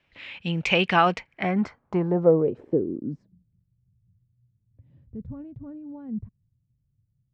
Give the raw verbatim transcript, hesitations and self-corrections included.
in takeout and delivery foods. The twenty twenty-one